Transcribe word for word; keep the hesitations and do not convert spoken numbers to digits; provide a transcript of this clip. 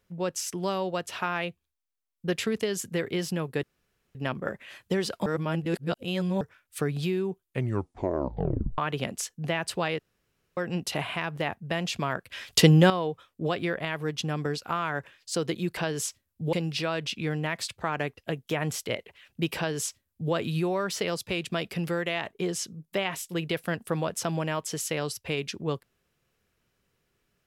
what's low, what's high. The truth is there is no good number. There's only for you and your audience. That's why it's important to have that benchmark, to know what your average numbers are so that you cause can judge your next product against it, because what your sales page might convert at is vastly different from what someone else's sales page will